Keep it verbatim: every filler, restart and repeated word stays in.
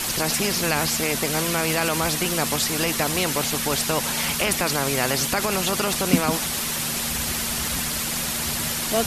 nuestras islas eh, tengan una vida lo más digna posible y también, por supuesto, estas Navidades. Está con nosotros Tony Bauz.